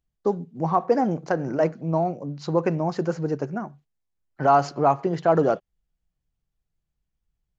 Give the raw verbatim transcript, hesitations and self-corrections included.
तो वहां पे ना लाइक नौ सुबह के नौ से दस बजे तक ना राफ्टिंग स्टार्ट हो जाती